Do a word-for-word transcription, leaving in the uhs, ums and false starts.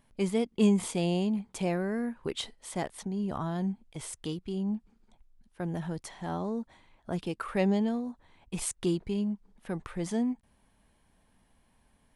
Is it insane terror which sets me on escaping from the hotel like a criminal escaping from prison?